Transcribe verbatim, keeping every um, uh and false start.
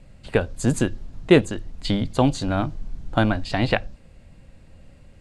一个直指、电指及中指呢？朋友们想一想。